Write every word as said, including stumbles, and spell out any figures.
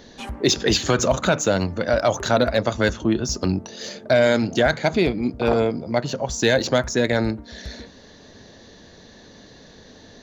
Ich, ich wollte es auch gerade sagen, auch gerade einfach, weil früh ist. Und ähm, ja, Kaffee äh, mag ich auch sehr. Ich mag sehr gern